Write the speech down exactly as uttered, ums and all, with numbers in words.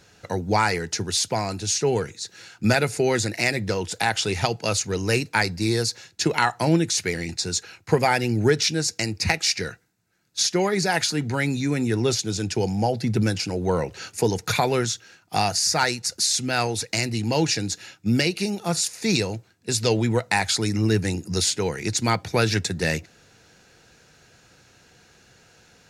are wired to respond to stories. Metaphors and anecdotes actually help us relate ideas to our own experiences, providing richness and texture. Stories actually bring you and your listeners into a multidimensional world full of colors, uh, sights, smells, and emotions, making us feel as though we were actually living the story. It's my pleasure today